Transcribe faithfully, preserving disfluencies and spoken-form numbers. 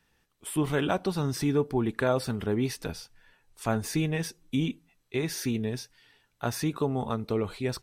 Sus relatos han sido publicados en revistas, fanzines y e-zines, así como antologías